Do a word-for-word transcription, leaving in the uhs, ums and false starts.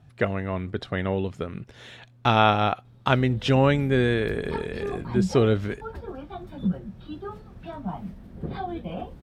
going on between all of them. Uh, I'm enjoying the the sort of